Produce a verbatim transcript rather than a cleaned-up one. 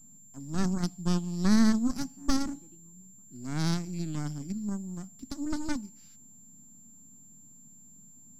Allahu Akbar, Allahu Akbar, la ilaha illallah. Kita ulang lagi.